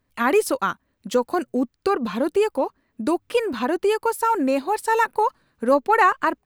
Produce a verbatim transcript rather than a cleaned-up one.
ᱟᱹᱲᱤᱥᱚᱜᱼᱟ ᱡᱚᱠᱷᱚᱱ ᱩᱛᱛᱚᱨ ᱵᱷᱟᱨᱚᱛᱤᱭᱟᱹ ᱠᱚ ᱫᱚᱠᱽᱠᱷᱤᱱ ᱵᱷᱟᱨᱚᱛᱤᱭᱟᱹ ᱠᱚ ᱥᱟᱶ ᱱᱮᱦᱚᱨ ᱥᱟᱞᱟᱜ ᱠᱚ ᱨᱚᱯᱚᱲᱟ ᱟᱨ